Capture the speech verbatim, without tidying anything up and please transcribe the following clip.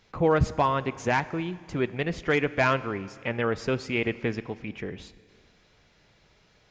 correspond exactly to administrative boundaries and their associated physical features.